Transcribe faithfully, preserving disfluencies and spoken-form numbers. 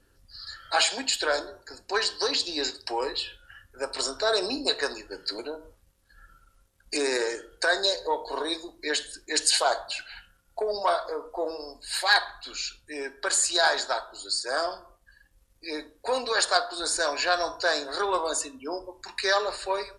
Acho muito estranho que depois, dois dias depois de apresentar a minha candidatura, eh, tenha ocorrido este, estes factos, com, uma, com factos eh, parciais da acusação, eh, quando esta acusação já não tem relevância nenhuma, porque ela foi